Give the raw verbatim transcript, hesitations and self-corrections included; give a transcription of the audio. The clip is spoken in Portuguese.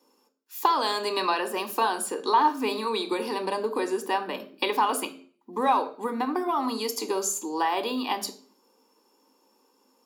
Falando em memórias da infância, lá vem o Igor relembrando coisas também. Ele fala assim: Bro, remember when we used to go sledding and to...